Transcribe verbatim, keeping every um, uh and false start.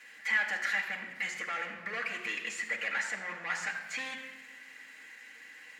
Theatertreffen-festivaalin blogitiimissä tekemässä muun muassa